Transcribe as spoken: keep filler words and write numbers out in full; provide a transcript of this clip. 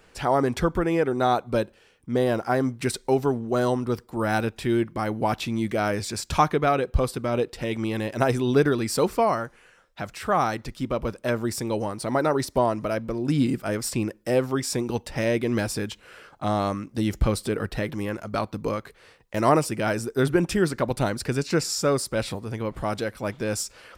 it's how I'm interpreting it or not, but man, I'm just overwhelmed with gratitude by watching you guys just talk about it, post about it, tag me in it. And I literally, so far, have tried to keep up with every single one. So I might not respond, but I believe I have seen every single tag and message um, that you've posted or tagged me in about the book. And honestly, guys, there's been tears a couple times because it's just so special to think of a project like this